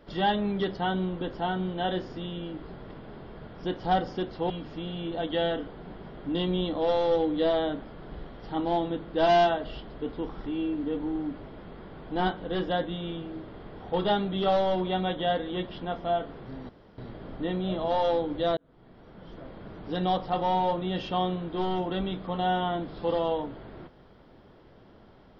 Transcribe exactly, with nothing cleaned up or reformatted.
جنگ تن به تن نرسید، ز ترس توفی اگر نمی آید. تمام دشت به تو خیره بود، نعره زدی خودم بیایم اگر یک نفر نمی آید. ز ناتوانیشان دوره می کنند تو را،